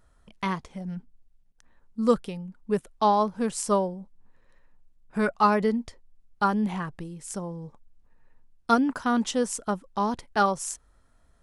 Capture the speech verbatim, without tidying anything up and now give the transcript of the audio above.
at him, looking with all her soul, her ardent, unhappy soul, unconscious of aught else